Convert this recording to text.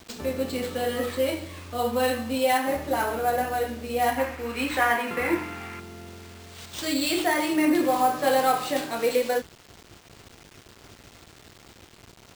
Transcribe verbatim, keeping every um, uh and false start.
पे कुछ इस तरह से वर्क दिया है, फ्लावर वाला वर्क दिया है पूरी साड़ी पे। तो ये साड़ी में भी बहुत कलर ऑप्शन अवेलेबल